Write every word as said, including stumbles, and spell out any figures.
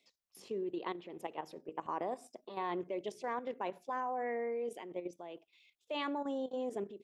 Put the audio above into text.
to the entrance, I guess would be the hottest. And they're just surrounded by flowers, and there's like families and people